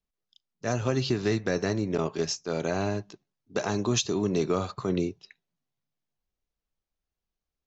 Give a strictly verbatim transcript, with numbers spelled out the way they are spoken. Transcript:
در حالی که وی بدنی ناقص دارد به انگشت او نگاه کنید.